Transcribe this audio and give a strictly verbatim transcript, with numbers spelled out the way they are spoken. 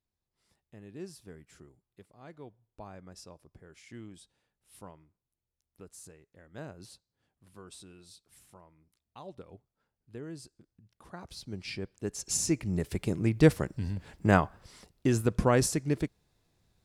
And it is very true. If I go buy myself a pair of shoes from, let's say, Hermes versus from Aldo, there is craftsmanship that's significantly different. Mm-hmm. Now, is the price significant?